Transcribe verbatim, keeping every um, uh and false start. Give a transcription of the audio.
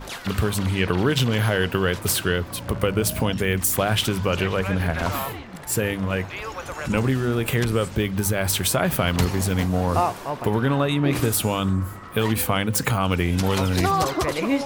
the person he had originally hired to write the script, but by this point they had slashed his budget like in half, saying like, nobody really cares about big disaster sci-fi movies anymore, oh, okay. but we're gonna let you make this one. It'll be fine. It's a comedy more than anything.